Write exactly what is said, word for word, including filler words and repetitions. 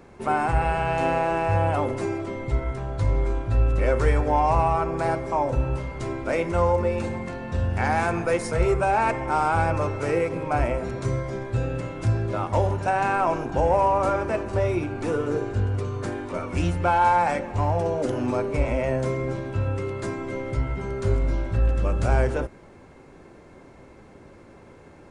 Found everyone at home, they know me, and they say that I'm a big man. The hometown boy that made good, well, he's back home again. But there's a